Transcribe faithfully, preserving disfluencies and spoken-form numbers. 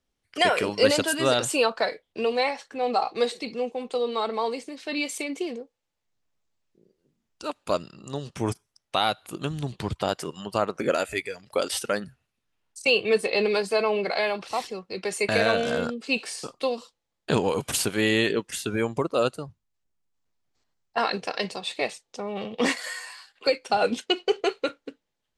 porque Não, aquilo eu nem estou a deixa-te de dizer. dar. Sim, ok, não é que não dá, mas tipo, num computador normal isso nem faria sentido. Opa, num portátil, mesmo num portátil, mudar de gráfico é um bocado estranho. Sim, mas, era- mas era um, gra- era um portátil. Eu pensei que era É, um fixo, torre. eu, eu percebi, eu percebi um portátil. Ah, então, então esquece. Então, coitado.